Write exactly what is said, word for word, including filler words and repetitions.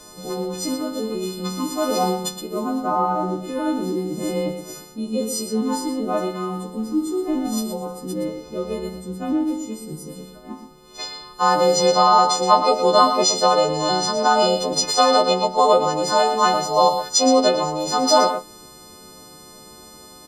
뭐 친구들이 좀 상처를 많이 받기도 한다는 표현이 있는데 이게 지금 하시는 말이랑 조금 상충되는 것 같은데 여기에 대해서 좀 설명해 주실 수 있으실까요? 아, 네. 제가 중학교, 고등학교 시절에는 상당히 좀 직설적인 화법을 많이 사용하여서 친구들 많이 상처를